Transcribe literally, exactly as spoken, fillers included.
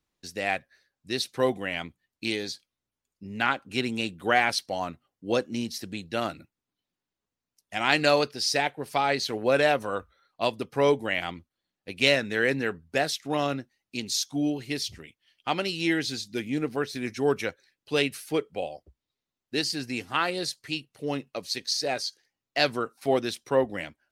is that this program is not getting a grasp on what needs to be done. And I know at the sacrifice or whatever of the program, again, they're in their best run in school history. How many years has the University of Georgia played football? This is the highest peak point of success ever for this program.